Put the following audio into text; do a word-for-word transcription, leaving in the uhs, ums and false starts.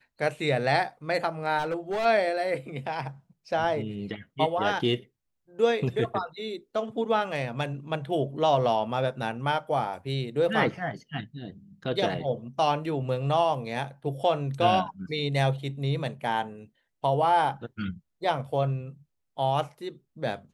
เกษียณแล้วไม่ทำงานแล้วเว้ยอะไรอย่างเงี้ยใช่อืมอย่าคิดเพราะว่าอย่าคิด ด้วยด้วยความที่ต้องพูดว่าไงอ่ะมันมันถูกหล่อหลอมมาแบบนั้นมากกว่าพี่ด้วยความ ใช่ใช่ใช่ใช่เข้าใจอย่างผมตอนอยู่เมืองนอกเงี้ยทุกคนก็อ่ามีแนวคิดนี้เหมือนกันเพราะว่าอืมอย่างคนออสที่แบบ